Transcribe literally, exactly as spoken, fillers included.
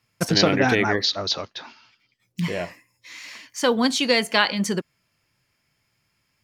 After some of that, I was, I was hooked. Yeah. So once you guys got into the